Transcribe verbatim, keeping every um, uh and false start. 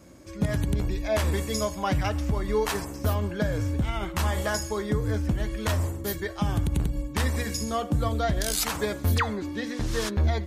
Me the air. Beating of my heart for you is soundless. Uh, my life for you is reckless, baby. Uh. This is not longer healthy, babe. This is an